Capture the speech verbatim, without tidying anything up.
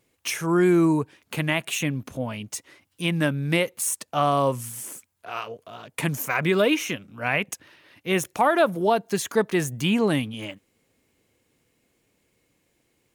true connection point in the midst of uh, uh, confabulation, right? Is part of what the script is dealing in.